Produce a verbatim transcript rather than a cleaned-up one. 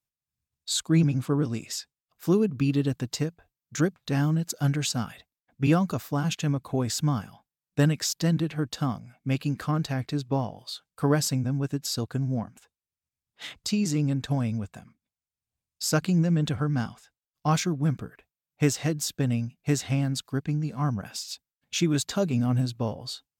Screaming for release. Fluid beaded at the tip, dripped down its underside. Bianca flashed him a coy smile, then extended her tongue, making contact his balls, caressing them with its silken warmth. Teasing and toying with them. Sucking them into her mouth, Asher whimpered, his head spinning, his hands gripping the armrests. She was tugging on his balls,